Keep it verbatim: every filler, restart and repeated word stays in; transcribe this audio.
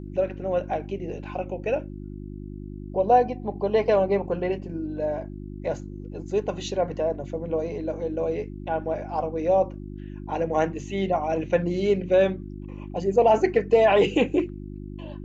لدرجه ان هو اكيد يتحركوا كده. والله جيت من الكليه كده وانا جاي من الكليه لقيت الزيطه في الشارع بتاعنا، فاهم اللي هو ايه اللي هو ايه يعني عربيات على مهندسين على الفنيين، فاهم، عشان يصلح السلك بتاعي